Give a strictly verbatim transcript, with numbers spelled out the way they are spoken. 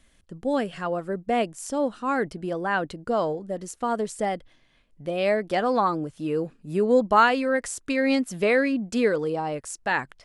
The boy, however, begged so hard to be allowed to go that his father said, "There, get along with you. You will buy your experience very dearly, I expect."